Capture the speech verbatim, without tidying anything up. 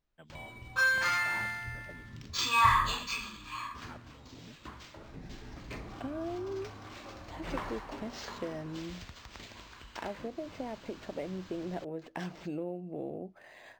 จะบอกUm, that's a good question. I wouldn't say I picked up anything that was abnormal.